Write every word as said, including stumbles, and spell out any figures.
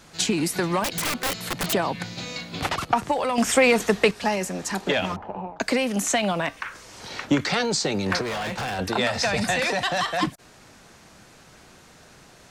Choose the right tablet for the job. I've bought along three of the big players in the tablet yeah. market here. I could even sing on it. You can sing into okay. the iPad, I'm yes. I'm not going to.